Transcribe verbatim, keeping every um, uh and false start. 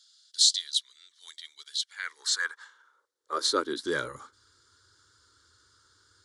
The steersman, pointing with his paddle, said, "Our sight is there.